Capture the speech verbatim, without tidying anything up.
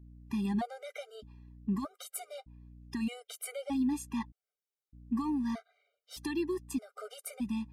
った山の中にゴンキツネというキツネがいました。ゴンは一人ぼっちの子ギツネで、